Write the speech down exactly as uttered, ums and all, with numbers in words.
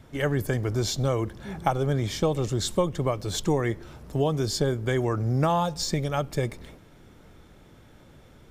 everything but this note. Mm-hmm. Out of the many shelters we spoke to about the story, the one that said they were not seeing an uptick